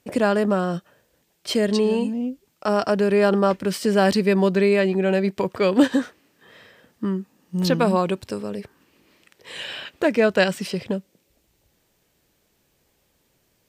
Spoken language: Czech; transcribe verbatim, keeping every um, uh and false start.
Králi má černý, černý. A, a Dorian má prostě zářivě modrý a nikdo neví po kom. hm. Třeba ho adoptovali. Tak jo, to je asi všechno.